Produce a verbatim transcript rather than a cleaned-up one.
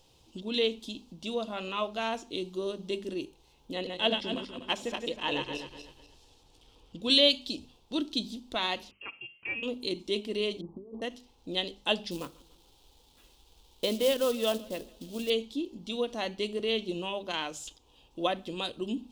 nguleki diwata nogas e go degré ñande aljuma aset e alaji nguleki ɓurki jippade e degré ji tati ñande aljuma e ndeɗo yontere nguleki diwata degré ji nogas wadde ma ɗum